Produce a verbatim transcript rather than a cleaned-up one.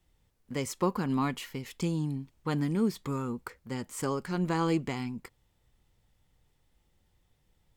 They spoke on March fifteenth when the news broke that Silicon Valley Bank